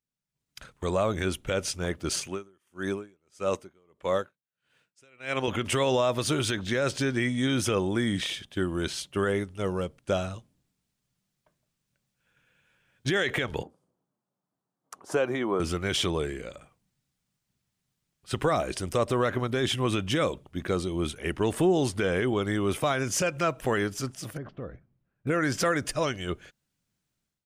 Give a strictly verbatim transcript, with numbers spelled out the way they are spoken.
for allowing his pet snake to slither freely in a South Dakota park. Said an animal control officer suggested he use a leash to restrain the reptile. Jerry Kimball said he was initially uh, surprised and thought the recommendation was a joke because it was April Fool's Day when he was fine. It's setting up for you. It's, it's a fake story. He's already started telling you